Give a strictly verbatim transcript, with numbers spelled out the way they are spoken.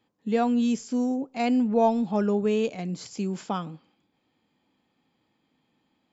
Leong Yee Soo Anne Wong Holloway and Xiu Fang